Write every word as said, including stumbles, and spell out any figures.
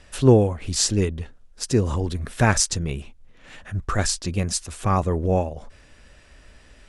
floor he slid, still holding fast to me, and pressed against the farther wall.